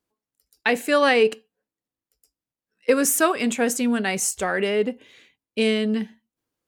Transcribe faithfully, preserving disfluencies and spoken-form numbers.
I feel like it was so interesting when I started in